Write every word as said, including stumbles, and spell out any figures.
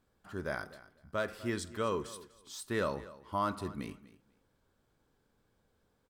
after that, but his ghost still haunted me.